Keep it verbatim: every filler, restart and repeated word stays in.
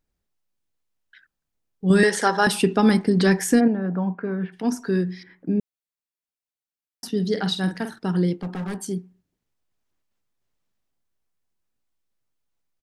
Ouais, ça va, je suis pas Michael Jackson, euh, donc euh, je pense que mm, suivi H vingt-quatre par les paparazzi.